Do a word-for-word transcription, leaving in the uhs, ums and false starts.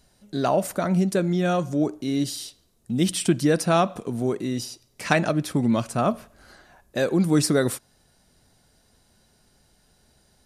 Laufgang hinter mir, wo ich nicht studiert habe, wo ich kein Abitur gemacht habe äh, und wo ich sogar gef-